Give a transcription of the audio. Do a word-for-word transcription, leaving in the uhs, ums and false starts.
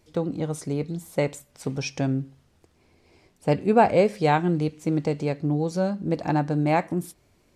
Richtung ihres Lebens selbst zu bestimmen. Seit über elf Jahren lebt sie mit der Diagnose mit einer bemerkenswerten